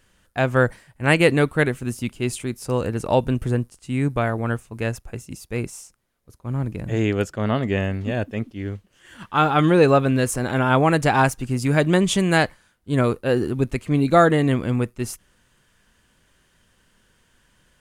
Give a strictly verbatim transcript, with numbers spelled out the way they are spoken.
ever. And I get no credit for this U K Street Soul. It has all been presented to you by our wonderful guest, Pisces Space. What's going on again? Hey, what's going on again? Yeah, thank you. I, I'm really loving this. And, and I wanted to ask, because you had mentioned that, you know, uh, with the community garden and, and with this